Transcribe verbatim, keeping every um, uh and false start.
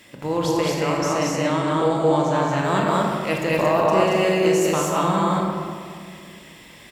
بورس تهران، سمنان و مازندران ارتفاعات اصفهان